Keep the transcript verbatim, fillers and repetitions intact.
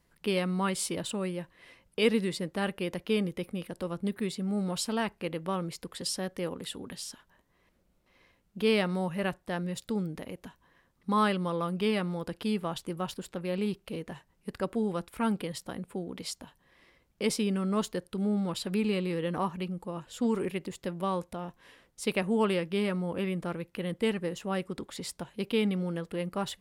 G M-maissi ja soija. Erityisen tärkeitä geenitekniikat ovat nykyisin muun muassa lääkkeiden valmistuksessa ja teollisuudessa. G M O herättää myös tunteita. Maailmalla on G M O:ta kiivaasti vastustavia liikkeitä, jotka puhuvat Frankenstein-foodista. Esiin on nostettu muun muassa viljelijöiden ahdinkoa, suuryritysten valtaa sekä huolia G M O-elintarvikkeiden terveysvaikutuksista ja geenimuunneltujen kasvien